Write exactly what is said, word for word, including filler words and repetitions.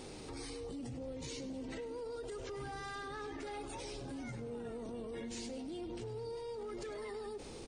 И больше не буду плакать, и больше не буду.